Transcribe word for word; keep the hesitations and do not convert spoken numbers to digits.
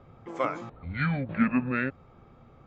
Fine. You get in there.